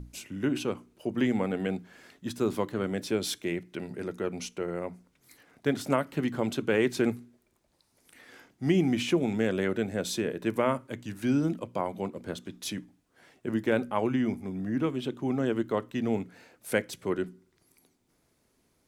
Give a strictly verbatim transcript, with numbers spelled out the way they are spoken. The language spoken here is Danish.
løser problemerne, men i stedet for kan være med til at skabe dem eller gøre dem større. Den snak kan vi komme tilbage til. Min mission med at lave den her serie, det var at give viden og baggrund og perspektiv. Jeg vil gerne aflive nogle myter, hvis jeg kunne, og jeg vil godt give nogle facts på det.